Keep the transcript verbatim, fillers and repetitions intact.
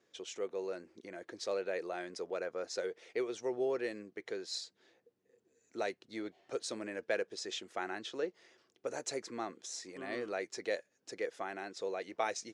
she'll struggle and, you know, consolidate loans or whatever. So it was rewarding because, like, you would put someone in a better position financially, but that takes months, you know, mm-hmm. like to get to get finance, or like you buy, you